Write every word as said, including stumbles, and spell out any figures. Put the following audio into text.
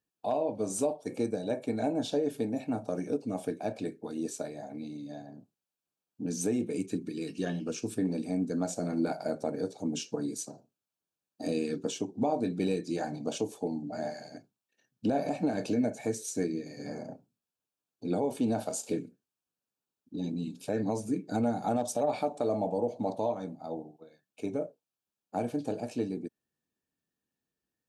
آه بالضبط كده، لكن أنا شايف إن إحنا طريقتنا في الأكل كويسة، يعني مش زي بقية البلاد، يعني باشوف إن الهند مثلًا لأ، طريقتها مش كويسة. آآ باشوف بعض البلاد يعني باشوفهم آآ لأ، إحنا أكلنا تحس آه، اللي هو فيه نَفَس كده، يعني فاهم قصدي؟ أنا أنا بصراحة حتى لمّا باروح مطاعم أو كده، عارف أنت الأكل اللي